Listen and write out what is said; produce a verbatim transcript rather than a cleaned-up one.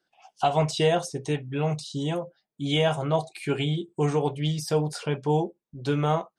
Avant-hier, c'était Blantyre, hier North Curry, aujourd'hui South Reppo, demain